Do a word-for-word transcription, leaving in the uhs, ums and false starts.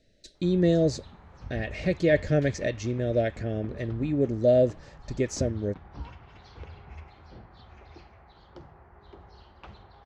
emails at heck yeah comics at gmail dot com, and we would love to get some re-